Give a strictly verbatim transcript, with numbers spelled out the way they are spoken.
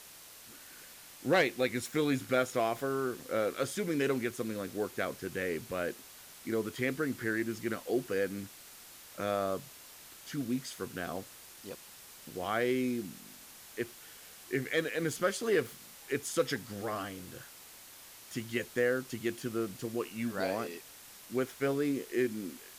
Right, like is Philly's best offer, uh, assuming they don't get something like worked out today, but, you know, the tampering period is going to open uh, two weeks from now. Yep. Why, if, if and, and especially if it's such a grind to get there, to get to the to what you right. want with Philly, in